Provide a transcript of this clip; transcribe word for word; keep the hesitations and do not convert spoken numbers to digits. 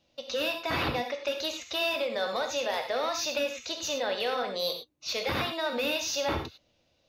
形態学的スケールの文字は動詞です。基地のように主題の名詞は